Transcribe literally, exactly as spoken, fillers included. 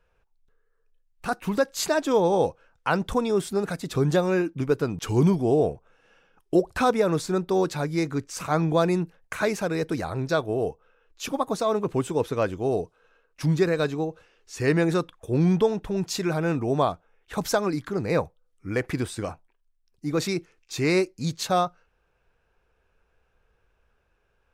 다 둘 다 친하죠. 안토니우스는 같이 전장을 누볐던 전우고 옥타비아누스는 또 자기의 그 상관인 카이사르의 또 양자고 치고받고 싸우는 걸 볼 수가 없어가지고 중재를 해가지고 세 명이서 공동 통치를 하는 로마 협상을 이끌어내요. 레피두스가. 이것이 제이 차